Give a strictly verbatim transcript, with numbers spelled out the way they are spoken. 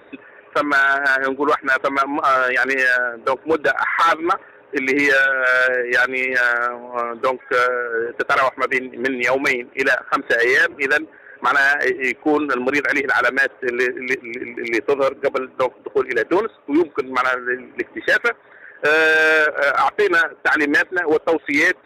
فما نقولوا احنا فما يعني دونك مده حارمه اللي هي يعني دونك تتراوح ما بين من يومين الى خمسه ايام. اذا معناها يكون المريض عليه العلامات اللي, اللي, اللي تظهر قبل دونك الدخول الى تونس ويمكن معناها الاكتشافه. اعطينا تعليماتنا والتوصيات